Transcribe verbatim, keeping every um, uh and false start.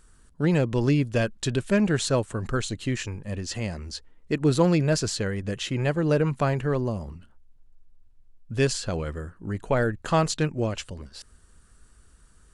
Rina believed that to defend herself from persecution at his hands, it was only necessary that she never let him find her alone. This, however, required constant watchfulness.